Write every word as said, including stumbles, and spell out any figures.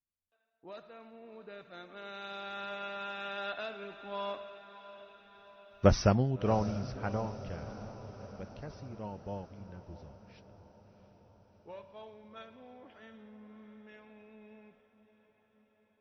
و ثمود را نیز هلاک کرد و کسی را باقی نگذاشت. و قوم نوح